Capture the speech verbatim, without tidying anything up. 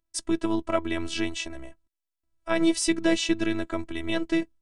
испытывал проблем с женщинами. Они всегда щедры на комплименты,